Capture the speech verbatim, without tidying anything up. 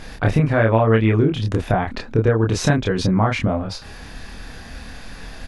I think I have already alluded to the fact that there were dissenters in Marshmallows.